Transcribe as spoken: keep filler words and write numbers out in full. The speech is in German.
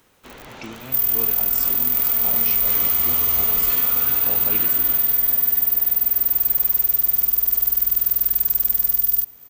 Dehler wurde als Sohn des Braunschweiger Bürgerbauers Brauerei geboren.